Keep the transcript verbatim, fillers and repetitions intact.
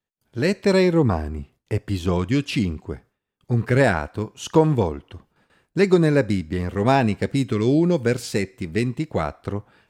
Lettera ai Romani, episodio cinque. Un creato sconvolto. Leggo nella Bibbia, in Romani capitolo uno, versetti ventiquattro